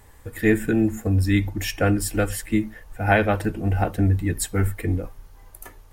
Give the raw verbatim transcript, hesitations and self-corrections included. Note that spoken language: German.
Gräfin von Seeguth-Stanisławski, verheiratet und hatte mit ihr zwölf Kinder.